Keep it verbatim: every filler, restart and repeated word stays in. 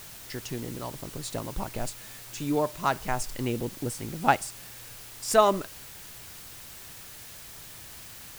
or TuneIn and all the fun places to download podcasts to your podcast-enabled listening device. Some